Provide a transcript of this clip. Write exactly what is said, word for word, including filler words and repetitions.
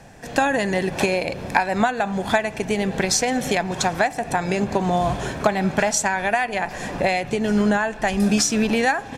En el que además las mujeres que tienen presencia muchas veces también como con empresas agrarias eh, tienen una alta invisibilidad.